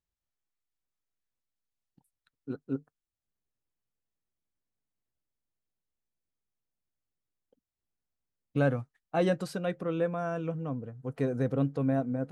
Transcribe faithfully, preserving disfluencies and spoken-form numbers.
L- l- Claro. Ah, ya entonces no hay problema en los nombres, porque de pronto me ha, me ha